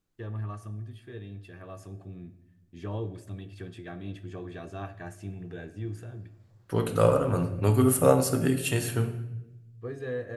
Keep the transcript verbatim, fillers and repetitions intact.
que é uma relação muito diferente, a relação com jogos também que tinha antigamente, com jogos de azar, cassino no Brasil, sabe? Pô, que da hora, mano. Nunca ouvi falar, não sabia que tinha esse filme. Pois é,